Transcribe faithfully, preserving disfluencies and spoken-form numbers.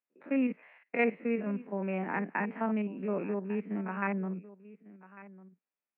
Please go through them for me and, and tell me your, your reasoning behind them.